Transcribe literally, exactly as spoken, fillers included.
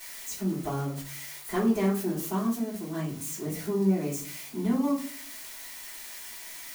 It's from above, coming down from the Father of lights, with whom there is no